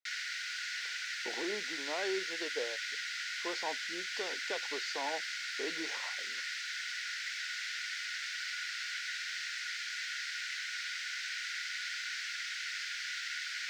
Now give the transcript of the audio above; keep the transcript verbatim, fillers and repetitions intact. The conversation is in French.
Rue du Neige des Bergues, soixante-huit quatre cents Hildesheim.